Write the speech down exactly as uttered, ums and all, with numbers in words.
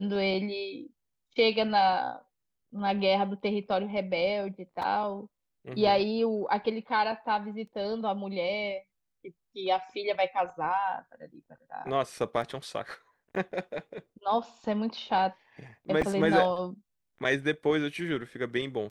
quando ele chega na, na guerra do território rebelde e tal. Uhum. E aí o, aquele cara tá visitando a mulher, que, que a filha vai casar. Parali, parali. Nossa, essa parte é um saco. Nossa, é muito chato. Eu mas, falei, mas, não... é, mas depois, eu te juro, fica bem bom.